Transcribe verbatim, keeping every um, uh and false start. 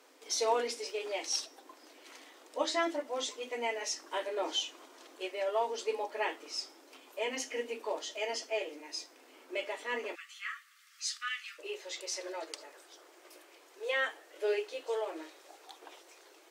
σε όλες τις γενιές. Ως άνθρωπος ήταν ένας αγνός, ιδεολόγος δημοκράτης, ένας κριτικός, ένας Έλληνας, με καθάρια ματιά, σπάνιο ήθος και σεμνότητα. Μια δωρική κολόνα.